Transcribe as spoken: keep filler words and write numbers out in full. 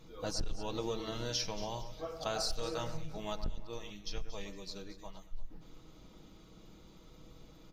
از اقبال بلند شما قصد دارم حکومتم را اینجا پایه‌گذاری کنم.